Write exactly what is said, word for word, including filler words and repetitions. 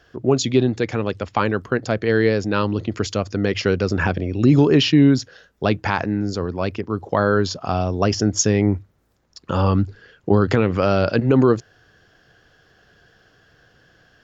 Once you get into kind of like the finer print type areas, now I'm looking for stuff to make sure it doesn't have any legal issues like patents or like it requires uh, licensing um, or kind of uh, a number of